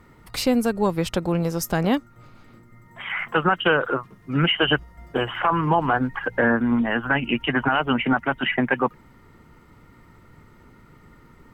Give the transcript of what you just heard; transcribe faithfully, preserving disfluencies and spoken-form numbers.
w księdza głowie szczególnie zostanie? To znaczy, myślę, że sam moment, kiedy znalazłem się na placu Świętego